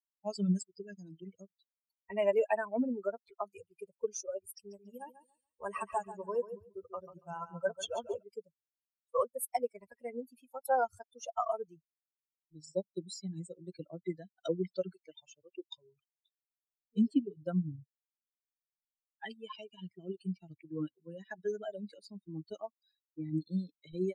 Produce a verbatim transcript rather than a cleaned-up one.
معظم الناس بتبعد عن الدور الارضي. انا غالبا انا عمري ما جربت الارضي قبل كده في كل الشقق اللي سكننا فيها، ولا حتى عند بابايا كنت في دور ارضي، فما جربتش الارضي قبل كده، فقلت اسالك. انا فاكره ان انت في فتره خدتوا شقه ارضي. بالظبط. بصي انا عايزه اقول لك الارضي ده اول تارجت للحشرات والقوارض، انت اللي قدامهم، اي حاجه هيطلعوا لك انت على طول. ويا حبذا بقى لو انت اصلا في منطقه يعني ايه هي